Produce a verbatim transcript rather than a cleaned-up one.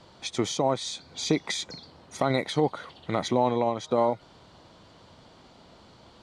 It's to a size six Fang X hook, and that's liner liner style.